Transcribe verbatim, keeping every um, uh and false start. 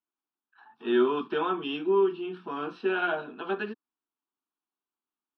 Eu tenho um amigo de infância, na verdade,